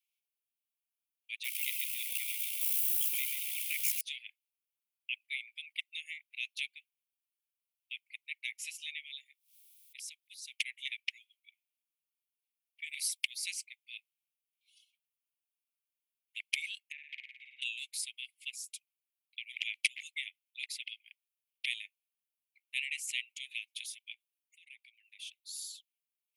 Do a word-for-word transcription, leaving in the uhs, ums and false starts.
Budget की भी बात की जाए उसमें इनकम टैक्सेस जो है, आपका इनकम कितना है राज्य का, आप कितने टैक्सेस लेने वाले हैं, ये सब कुछ सेपरेटली अप्रूव होगा। फिर इस प्रोसेस के बाद अपील लोकसभा फर्स्ट, अगर वो अप्रूव हो गया लोकसभा में पहले, then it is sent to Rajya Sabha for recommendations।